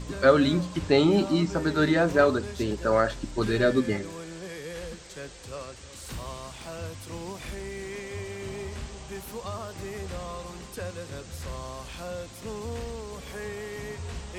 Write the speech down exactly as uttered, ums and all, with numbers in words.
é o Link que tem e sabedoria a Zelda que tem. Então acho que poder é a do Ganon.